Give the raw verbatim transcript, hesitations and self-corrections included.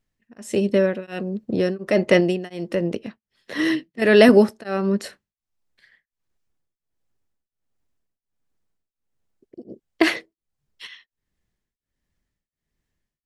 Así, de verdad, yo nunca entendí, nadie entendía, pero les gustaba mucho.